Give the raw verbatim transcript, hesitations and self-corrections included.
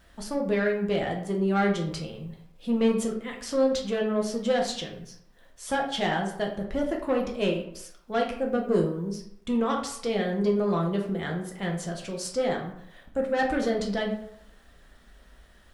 Also bearing beds in the Argentine, he made some excellent general suggestions, such as that the pithecoid apes, like the baboons, do not stand in the line of man's ancestral stem, but represent a di